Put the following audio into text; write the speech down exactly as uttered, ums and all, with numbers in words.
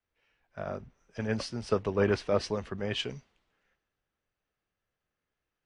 uh, an instance of the latest vessel information.